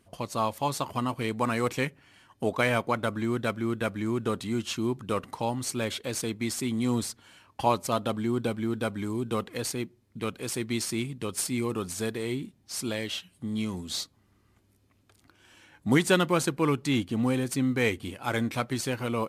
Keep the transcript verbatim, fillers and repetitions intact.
kgotsa fa o sa kgona go e bona yotlhe o ka ya kwa w w w dot youtube dot com slash S A B C news kgotsa w w w dot s a b c dot co dot z a slash news. Moitseanape wa sepolotiki Moeletsi Mbeki a re ntlhapisegelo